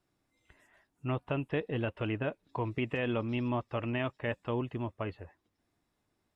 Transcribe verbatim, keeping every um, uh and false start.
No obstante, en la actualidad compite en los mismos torneos que estos últimos países.